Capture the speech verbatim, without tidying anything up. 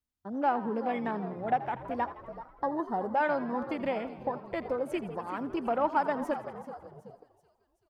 ಹಂಗ ಹುಳುಗಳನ್ನ ನೋಡಕ್ಕಾಗ್ತಿಲ್ಲ. ಅವು ಹರಿದಾಡೋದ್ ನೋಡ್ತಿದ್ರೆ ಹೊಟ್ಟೆ ತೊಳಸಿ ವಾಂತಿ ಬರೋ ಹಾಗೆ ಅನ್ಸುತ್ತೆ.